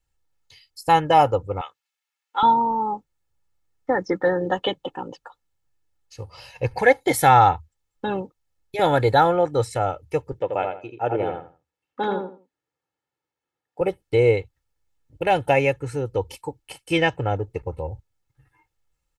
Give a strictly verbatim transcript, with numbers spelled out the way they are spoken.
スタンダードプラン。ああ、じゃあ自分だけって感じか。そう。え、これってさ、うん、今までダウンロードした曲とかいあるやん。うん。これって、プラン解約すると聞こ、聞けなくなるってこと？